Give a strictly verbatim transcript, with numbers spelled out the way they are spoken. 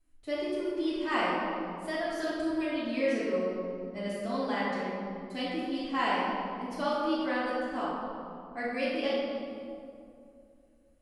twenty-two feet high, set up some two hundred years ago, and a stone lantern, twenty feet high and twelve feet round at the top, are greatly ad-